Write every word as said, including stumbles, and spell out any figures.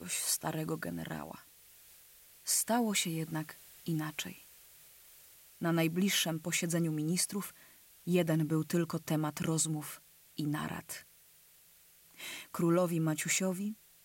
starego generała. Stało się jednak inaczej. Na najbliższym posiedzeniu ministrów jeden był tylko temat rozmów i narad. Królowi Maciusiowi